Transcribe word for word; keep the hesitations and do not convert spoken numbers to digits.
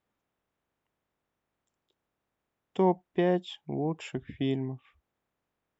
топ пять лучших фильмов